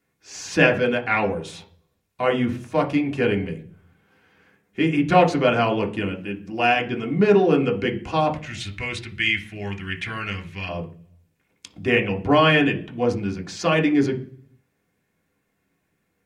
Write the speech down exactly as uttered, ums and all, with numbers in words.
Seven hours. Are you fucking kidding me? He, he talks about how, look, you know, it lagged in the middle, and the big pop, which was supposed to be for the return of uh, Daniel Bryan, it wasn't as exciting as it